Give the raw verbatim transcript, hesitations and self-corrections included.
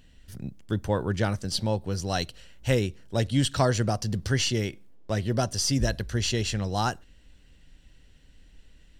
report where Jonathan Smoke was like, hey, like used cars are about to depreciate. Like you're about to see that depreciation a lot.